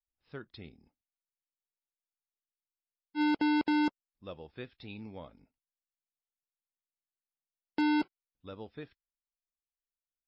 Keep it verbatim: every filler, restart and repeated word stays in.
thirteen. Level fifteen one. Level fifteen.